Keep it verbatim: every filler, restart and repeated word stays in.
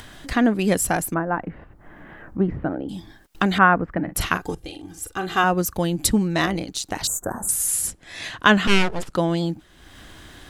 kind of reassessed my life recently on how I was going to tackle things, on how I was going to manage that stress, on how I was going